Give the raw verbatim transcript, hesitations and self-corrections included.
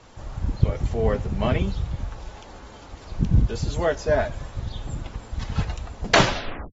But for the money, this is where it's at.